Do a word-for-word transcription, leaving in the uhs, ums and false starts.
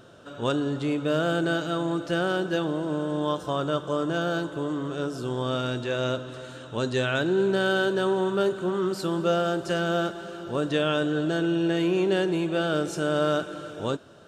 والجبال أوتادا وخلقناكم أزواجا وجعلنا نومكم سباتا وجعلنا الليل لباسا